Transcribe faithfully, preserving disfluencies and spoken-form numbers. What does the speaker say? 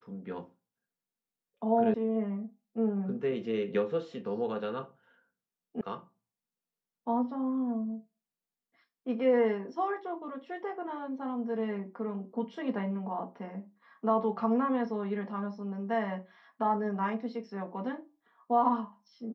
분벼. 어 그래 그치. 음. 근데 이제 여섯 시 넘어가잖아? 음. 가? 맞아. 이게 서울 쪽으로 출퇴근하는 사람들의 그런 고충이 다 있는 것 같아. 나도 강남에서 일을 다녔었는데 나는 나인 투 식스였거든? 와,